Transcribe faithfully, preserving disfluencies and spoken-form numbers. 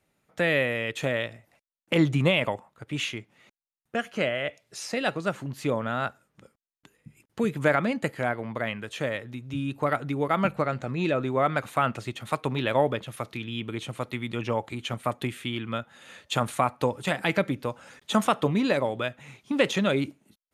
Te, cioè, è il dinero, capisci? Perché se la cosa funziona, puoi veramente creare un brand, cioè di, di, quara- di Warhammer quarantamila o di Warhammer Fantasy ci hanno fatto mille robe, ci hanno fatto i libri, ci hanno fatto i videogiochi, ci hanno fatto i film, ci hanno fatto, cioè hai capito? Ci hanno fatto mille robe, invece noi